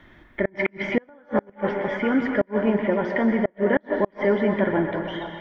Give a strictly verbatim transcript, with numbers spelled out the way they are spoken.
Transcripció de les manifestacions que vulguin fer les candidatures o els seus interventors.